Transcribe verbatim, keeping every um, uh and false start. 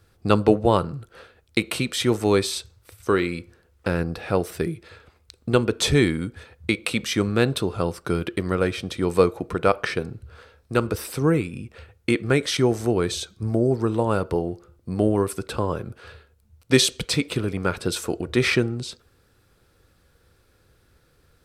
Number one, it keeps your voice free and healthy. Number two, it keeps your mental health good in relation to your vocal production. Number three, it makes your voice more reliable more of the time. This particularly matters for auditions,